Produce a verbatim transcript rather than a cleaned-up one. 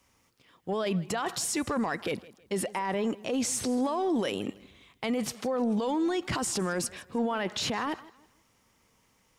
Well, a Dutch supermarket is adding a slow lane, and it's for lonely customers who want to chat